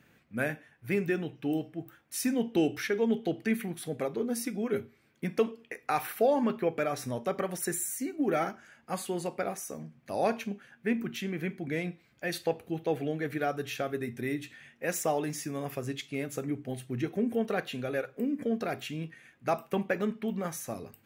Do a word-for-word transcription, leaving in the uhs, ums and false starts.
né? Vender no topo. Se no topo, chegou no topo, tem fluxo comprador, não é segura. Então, a forma que o operacional tá é para você segurar as suas operações. Tá ótimo? Vem pro time, vem pro game. É stop curto, alvo longo, é virada de chave, é day trade. Essa aula ensinando a fazer de quinhentos a mil pontos por dia com um contratinho, galera. Um contratinho. Estamos pegando tudo na sala.